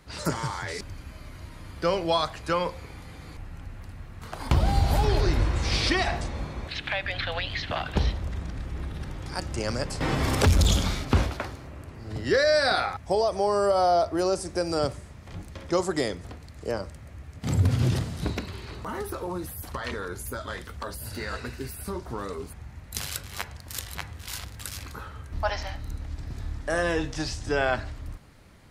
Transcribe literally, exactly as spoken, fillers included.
Die. Don't walk, don't... Holy shit! It's probing for weak spots. God damn it. Yeah! Whole lot more uh, realistic than the Gopher game. Yeah. Why is it always spiders that like are scary? Like they're so gross. What is it? Uh, just uh,